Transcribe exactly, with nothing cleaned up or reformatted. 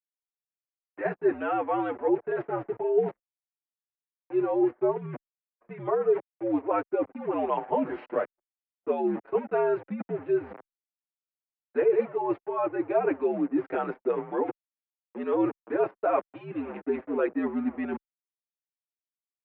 That's the nonviolent protest, I suppose. You know, some, see, Murder, who was locked up, he went on a hunger strike. So sometimes people just, they, they go as far as they gotta go with this kind of stuff, bro. You know, they'll stop eating if they feel like they're really being